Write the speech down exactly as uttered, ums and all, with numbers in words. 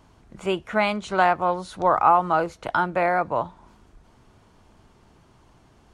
The cringe levels were almost unbearable.